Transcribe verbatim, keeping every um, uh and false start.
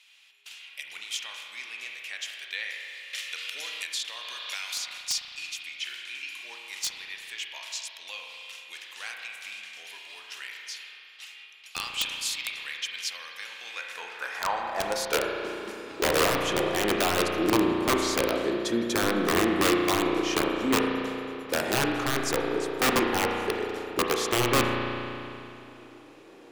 And when you start reeling in the catch of the day, the port and starboard bow seats each feature eighty-quart insulated fish boxes below with gravity-feed overboard drains. Optional seating arrangements are available at both the helm and the stern. The optional anodized aluminum push setup in two-turn marine-grade vinyl is shown here. The hand console is fully outfitted with a standard